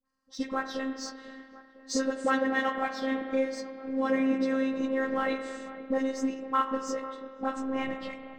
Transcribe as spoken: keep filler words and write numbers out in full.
questions. So the fundamental question is, what are you doing in your life that is the opposite of managing?